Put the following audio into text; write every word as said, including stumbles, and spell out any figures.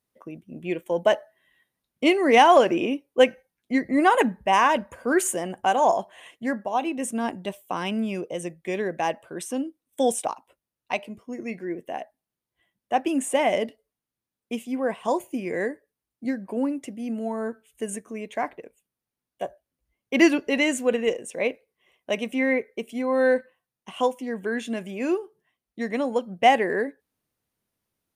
being beautiful, but in reality, like, you're you're not a bad person at all. Your body does not define you as a good or a bad person, full stop. I completely agree with that. That being said, if you are healthier, you're going to be more physically attractive. That it is it is what it is, right? Like, if you're if you're a healthier version of you, you're gonna look better